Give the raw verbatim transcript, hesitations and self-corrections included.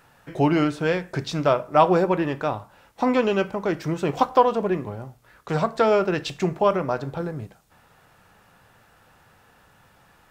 고려 요소에 그친다라고 해버리니까 환경영향평가의 중요성이 확 떨어져 버린 거예요. 그래서 학자들의 집중 포화를 맞은 판례입니다.